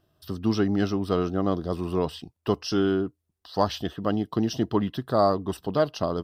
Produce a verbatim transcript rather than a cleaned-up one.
w dużej mierze uzależniona od gazu z Rosji. To czy właśnie chyba niekoniecznie polityka gospodarcza, ale